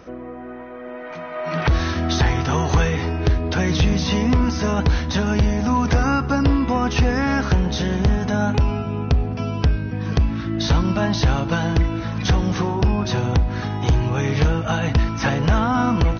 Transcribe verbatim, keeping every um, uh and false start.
谁都会褪去青涩，这一路的奔波却很值得。上班下班重复着，因为热爱才那么